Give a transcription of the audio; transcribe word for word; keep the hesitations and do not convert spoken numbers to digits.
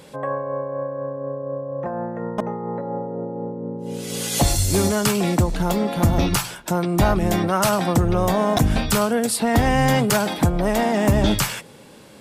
유난히도 캄캄한 밤에 나 홀로 너를 생각하네.